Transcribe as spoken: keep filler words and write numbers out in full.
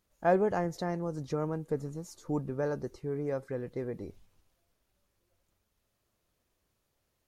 Albert Einstein was a German physicist who developed the theory of relativity.